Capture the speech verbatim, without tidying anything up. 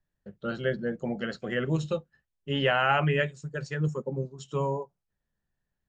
Entonces les, les- como que les cogí el gusto y ya a medida que fui creciendo fue como un gusto